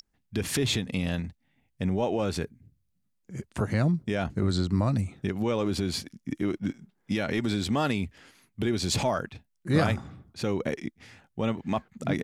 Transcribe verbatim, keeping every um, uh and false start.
deficient in, and what was it? For him? Yeah. It was his money. It, well, it was his, it, yeah, it was his money, but it was his heart, yeah. right? So one of my, I,